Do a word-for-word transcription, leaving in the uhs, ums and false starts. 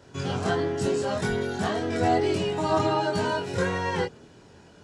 The hunt is up and ready for the fray.